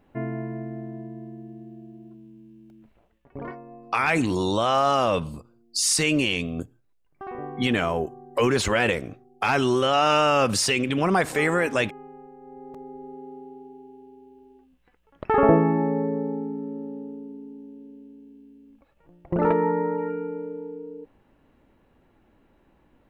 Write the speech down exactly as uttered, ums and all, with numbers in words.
I love singing, you know, Otis Redding. I love singing. One of my favorite, like,